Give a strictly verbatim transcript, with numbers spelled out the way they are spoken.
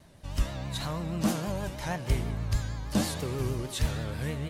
छाउन थाले जस्तो छ।